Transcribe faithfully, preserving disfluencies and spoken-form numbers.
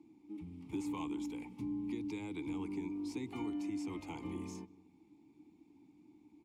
This Father's Day, get Dad an elegant Seiko or Tissot timepiece.